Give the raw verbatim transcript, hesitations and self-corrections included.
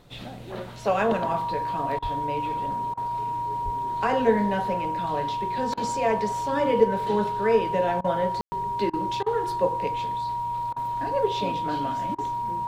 So I went off to college and majored in. I learned nothing in college because, you see, I decided in the fourth grade that I wanted to do children's book pictures. I never changed my mind.